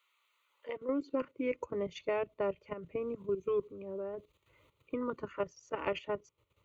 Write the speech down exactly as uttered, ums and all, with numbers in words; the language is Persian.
امروز وقتی یک کنشگر در کمپینی حضور می‌یابد، این متخصص ارشد